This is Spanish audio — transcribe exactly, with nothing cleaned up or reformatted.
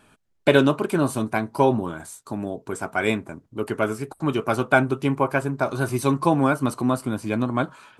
Pero no porque no son tan cómodas como pues aparentan. Lo que pasa es que como yo paso tanto tiempo acá sentado, o sea, sí son cómodas, más cómodas que una silla normal,